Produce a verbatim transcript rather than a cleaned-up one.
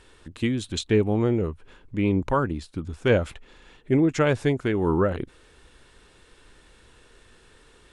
accused the stablemen of being parties to the theft, in which I think they were right.